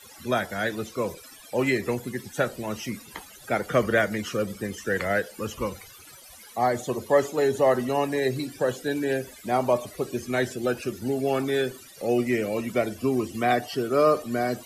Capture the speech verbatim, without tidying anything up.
black, all right? Let's go. Oh, yeah, don't forget the Teflon sheet. Got to cover that, make sure everything's straight, all right? Let's go. All right, so the first layer is already on there, heat pressed in there. Now I'm about to put this nice electric glue on there. Oh, yeah, all you got to do is match it up, match